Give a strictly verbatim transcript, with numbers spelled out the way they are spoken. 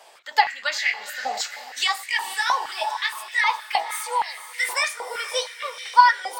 Да так, небольшая остановочка. Я сказал, блядь, оставь котел. Ты знаешь, сколько людей в ванной